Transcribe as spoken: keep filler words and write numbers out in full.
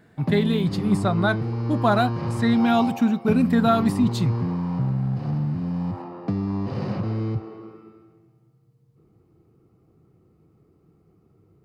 T L için insanlar, bu para S M A'lı çocukların tedavisi için.